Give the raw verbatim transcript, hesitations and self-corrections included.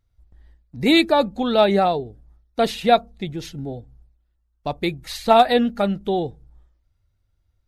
Di kag kulayaw, tasyak ti Diyos mo. Papigsaen kanto,